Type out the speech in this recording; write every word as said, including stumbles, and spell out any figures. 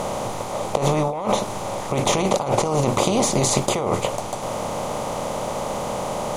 that we won't retreat until the peace is secured.